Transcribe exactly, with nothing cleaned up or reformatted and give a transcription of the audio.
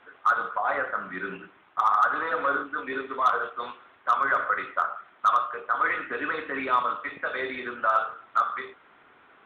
அது பாயசம் விருந்து. அதுவே மருந்தும் விருந்துமா இருக்கும். தமிழ் அப்படித்தான். நமக்கு தமிழின் பெருமை தெரியாமல் பித்த வேதி இருந்தால் நம்